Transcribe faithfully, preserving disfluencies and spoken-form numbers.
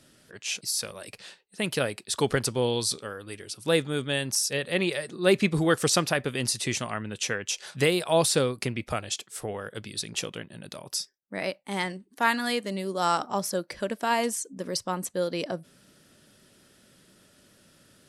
So like, I think like school principals or leaders of lay movements, any lay people who work for some type of institutional arm in the church, they also can be punished for abusing children and adults. Right. And finally, the new law also codifies the responsibility of